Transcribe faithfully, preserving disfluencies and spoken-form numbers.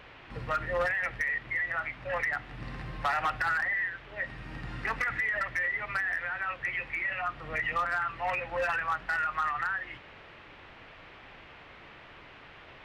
los bandidos ellos que tienen la victoria para matar a ellos. Pues, yo prefiero que ellos me, me hagan lo que ellos quieran, porque yo no les voy a levantar la mano a nadie.